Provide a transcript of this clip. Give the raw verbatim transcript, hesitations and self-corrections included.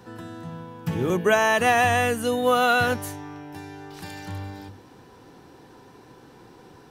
You're bright as a what?